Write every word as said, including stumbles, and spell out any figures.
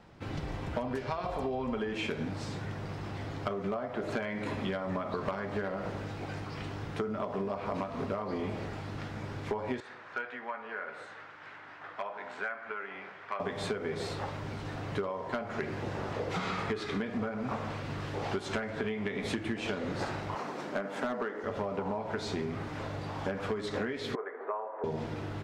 On behalf of all Malaysians, I would like to thank Yang Amat Berbahagia Tun Abdullah Ahmad Badawi for his thirty-one years of exemplary public service to our country, his commitment to strengthening the institutions and fabric of our democracy, and for his graceful example